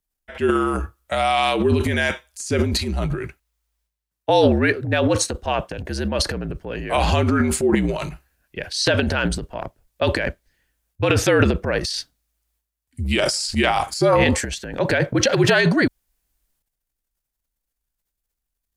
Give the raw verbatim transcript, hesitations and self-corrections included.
uh, we're looking at seventeen hundred. Oh, re- now what's the pop then? Because it must come into play here. one hundred forty-one. Yeah, seven times the pop. Okay, but a third of the price. Yes. Yeah. So interesting. Okay, which which I agree.